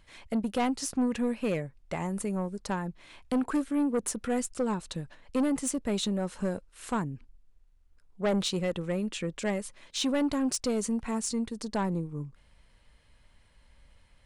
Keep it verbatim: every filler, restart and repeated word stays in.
and began to smooth her hair, dancing all the time and quivering with suppressed laughter in anticipation of her fun. When she had arranged her dress, she went downstairs and passed into the dining room.